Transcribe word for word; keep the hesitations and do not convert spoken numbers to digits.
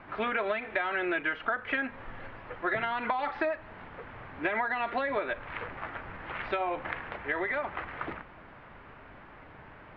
include a link down in the description. We're going to unbox it, then we're going to play with it. So, here we go.